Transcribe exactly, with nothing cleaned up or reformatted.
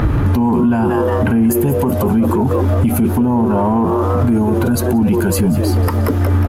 la Revista de Puerto Rico y fue colaborador de otras publicaciones.